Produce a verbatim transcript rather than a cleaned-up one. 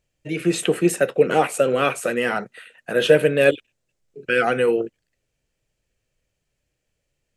دي فيس تو فيس هتكون احسن واحسن يعني. انا شايف ان هي يعني